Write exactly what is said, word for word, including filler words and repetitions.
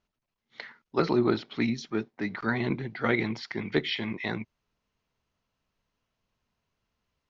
Leslie was pleased with the Grand Dragon's conviction and